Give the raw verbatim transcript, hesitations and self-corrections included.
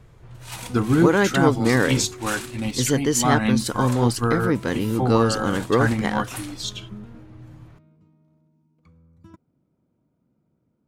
The route what I told Mary is that this happens to almost everybody who goes on a growth path. Northeast.